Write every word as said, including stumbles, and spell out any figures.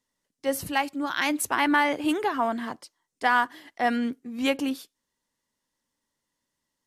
das vielleicht nur ein-, zweimal hingehauen hat, da ähm, wirklich